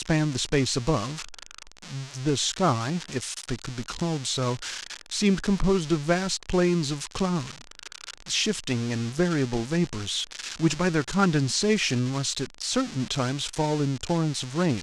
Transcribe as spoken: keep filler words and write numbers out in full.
spanned the space above. The sky, if they could be called so, seemed composed of vast plains of cloud, shifting and variable vapors, which by their condensation must at certain times fall in torrents of rain,